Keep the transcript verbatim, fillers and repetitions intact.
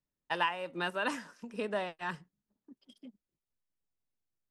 العاب مثلا كده يعني.